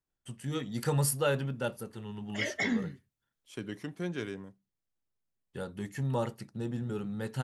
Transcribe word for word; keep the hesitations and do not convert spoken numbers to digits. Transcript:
tutuyor. Yıkaması da ayrı bir dert zaten onu bulaşık olarak. Şey, döküm tencereyi mi? Ya döküm mü artık ne bilmiyorum. Metal